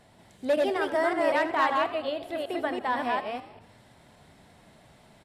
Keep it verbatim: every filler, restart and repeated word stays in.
लेकिन अगर मेरा टारगेट आठ सौ पचास बनता है